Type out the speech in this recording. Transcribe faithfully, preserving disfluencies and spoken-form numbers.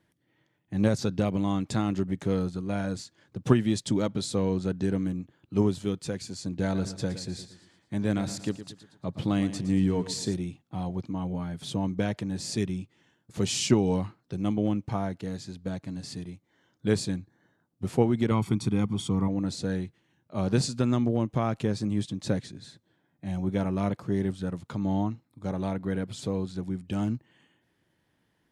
And that's a double entendre because the last, the previous two episodes, I did them in Louisville, Texas, and Dallas, Dallas Texas. Texas. And then I skipped a plane to New York City uh, with my wife. So I'm back in the city for sure. The number one podcast is back in the city. Listen, before we get off into the episode, I want to say uh, this is the number one podcast in Houston, Texas. And we got a lot of creatives that have come on. We've got a lot of great episodes that we've done.